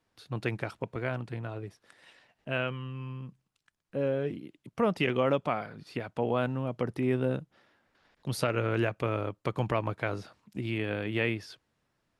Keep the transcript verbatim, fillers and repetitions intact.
não tenho carro para pagar, não tenho nada disso. Um, uh, pronto, e agora, pá, já para o ano, à partida, começar a olhar para, para comprar uma casa. E, uh, e é isso.